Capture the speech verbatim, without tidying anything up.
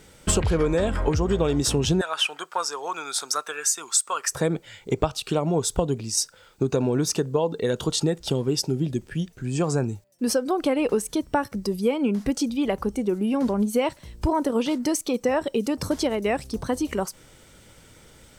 Sur Prévonaire, aujourd'hui dans l'émission Génération deux point zéro, nous nous sommes intéressés au sport extrême et particulièrement au sport de glisse, notamment le skateboard et la trottinette qui envahissent nos villes depuis plusieurs années. Nous sommes donc allés au skatepark de Vienne, une petite ville à côté de Lyon dans l'Isère, pour interroger deux skateurs et deux trottiriders qui pratiquent leur sport.